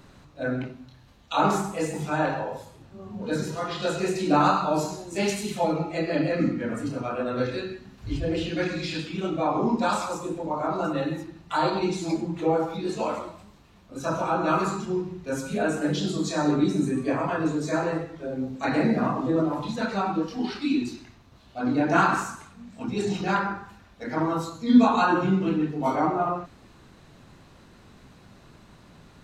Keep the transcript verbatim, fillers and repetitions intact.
ähm, Angst, Essen, Freiheit auf. Und das ist praktisch das Destillat aus sechzig Folgen M M M, wenn man sich noch erinnern möchte. Ich nämlich möchte dechiffrieren, warum das, was wir Propaganda nennen, eigentlich so gut läuft, wie es läuft. Und das hat vor allem damit zu tun, dass wir als Menschen soziale Wesen sind. Wir haben eine soziale ähm, Agenda, und wenn man auf dieser Klaviatur spielt, weil die ja da ist, und wir es nicht merken, dann kann man uns überall hinbringen mit Propaganda.